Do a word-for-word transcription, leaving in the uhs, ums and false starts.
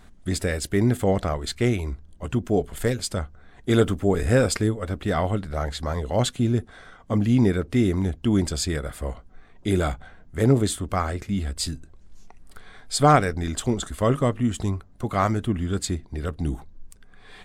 Hvis der er et spændende foredrag i Skagen, og du bor på Falster, eller du bor i Haderslev, og der bliver afholdt et arrangement i Roskilde, om lige netop det emne, du interesserer dig for. Eller hvad nu, hvis du bare ikke lige har tid? Svaret er den elektroniske folkeoplysning, programmet du lytter til netop nu.